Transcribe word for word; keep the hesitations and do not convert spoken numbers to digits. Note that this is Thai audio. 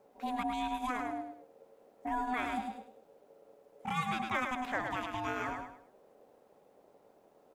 พิมพ์มาแล้วรู้ไหมเรื่องนั้นกลายเป็นข่าวใหญ่ไปแล้ว